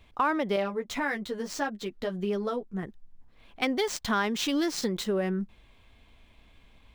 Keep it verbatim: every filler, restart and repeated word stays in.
Armadale returned to the subject of the elopement, and this time she listened to him.